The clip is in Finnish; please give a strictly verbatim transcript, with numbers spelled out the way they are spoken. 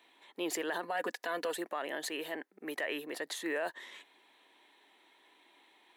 niin sillähän vaikutetaan tosi paljon siihen, mitä ihmiset syö.